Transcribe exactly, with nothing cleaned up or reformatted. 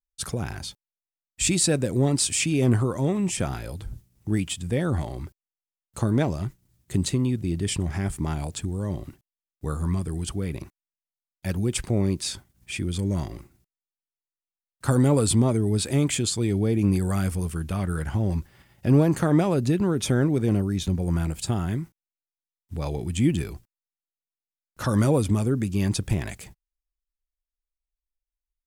class. She said that once she and her own child reached their home, Carmela continued the additional half mile to her own, where her mother was waiting, at which point she was alone. Carmela's mother was anxiously awaiting the arrival of her daughter at home, and when Carmela didn't return within a reasonable amount of time, well, what would you do? Carmela's mother began to panic.